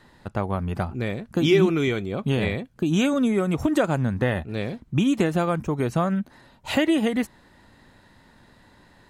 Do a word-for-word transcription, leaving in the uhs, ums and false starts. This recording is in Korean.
갔다고 합니다. 네. 그 이해운 이, 의원이요? 예. 네. 그 이해운 의원이 혼자 갔는데 네. 미 대사관 쪽에선 해리 해리스